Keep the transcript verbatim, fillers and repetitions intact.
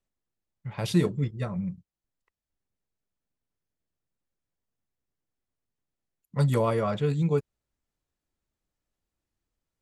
还是有不一样。嗯，啊有啊有啊，就是英国